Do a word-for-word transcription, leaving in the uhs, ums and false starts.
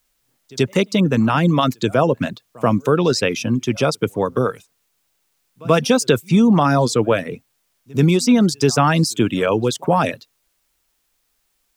depicting the nine-month development from fertilization to just before birth. But just a few miles away, the museum's design studio was quiet.